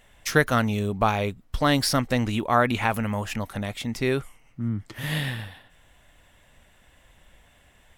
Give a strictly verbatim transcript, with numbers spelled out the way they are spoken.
trick on you by playing something that you already have an emotional connection to. Mm.